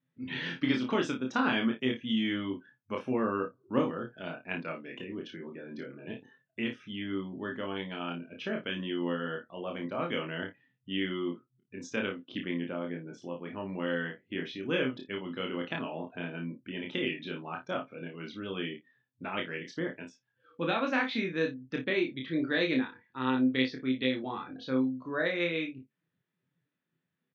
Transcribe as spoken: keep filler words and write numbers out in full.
Because, of course, at the time, if you, before Rover uh, and Dog Vacay, which we will get into in a minute, if you were going on a trip and you were a loving dog owner, you, instead of keeping your dog in this lovely home where he or she lived, it would go to a kennel and be in a cage and locked up. And it was really not a great experience. Well, that was actually the debate between Greg and I on basically day one. So Greg